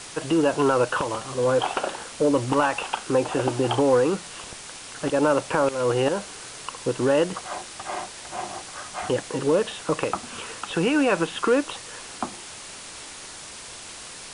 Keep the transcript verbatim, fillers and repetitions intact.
Let's do that in another color, otherwise all the black makes it a bit boring. I got another parallel here with red. Yeah, it works. Okay, so here we have a script